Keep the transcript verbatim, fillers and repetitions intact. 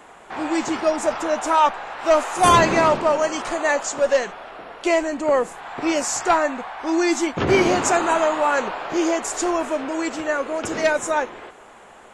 Luigi goes up to the top. The flying elbow, and he connects with it. Ganondorf, he is stunned. Luigi, he hits another one. He hits two of them. Luigi now going to the outside.